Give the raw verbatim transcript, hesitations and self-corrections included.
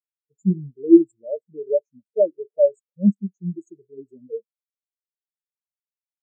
the tuning blades well to the direction of flight requires constant changes to the blades and motor.